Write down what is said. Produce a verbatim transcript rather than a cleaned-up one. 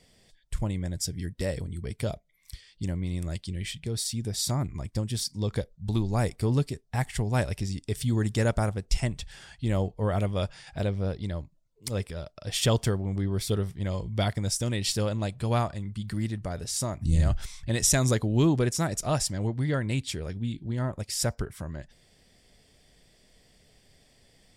twenty minutes of your day when you wake up. You know, meaning like, you know, you should go see the sun. Like, don't just look at blue light. Go look at actual light. Like, as if you were to get up out of a tent, you know, or out of a, out of a, you know, like a, a shelter when we were sort of, you know, back in the Stone Age still, and like go out and be greeted by the sun, yeah. you know? And it sounds like woo, but it's not. It's us, man. We're, we are nature. Like we, we aren't like separate from it.